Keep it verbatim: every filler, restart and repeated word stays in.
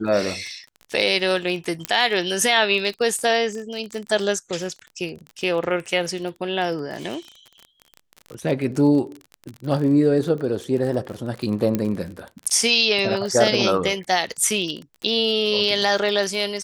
claro. Pero lo intentaron. No sé, a mí me cuesta a veces no intentar las cosas porque qué horror quedarse uno con la duda, ¿no? O sea que tú no has vivido eso, pero sí eres de las personas que intenta, intenta. Sí, a mí me Para no quedarte con gustaría la duda. intentar, sí. Y Ok. en las relaciones